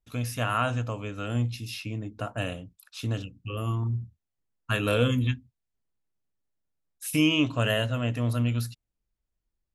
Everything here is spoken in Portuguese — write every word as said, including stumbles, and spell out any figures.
Conheci a Ásia, talvez antes, China, e Ta- é, China, Japão, Tailândia. Sim, Coreia também. Tem uns amigos que